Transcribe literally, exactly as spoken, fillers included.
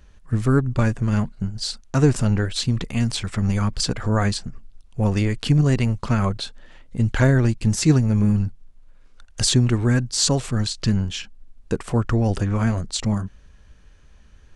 Reverbed by the mountains, other thunder seemed to answer from the opposite horizon, while the accumulating clouds, entirely concealing the moon, assumed a red sulphurous tinge that foretold a violent storm.